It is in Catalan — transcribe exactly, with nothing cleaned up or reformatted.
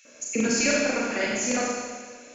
Estimació fa referència als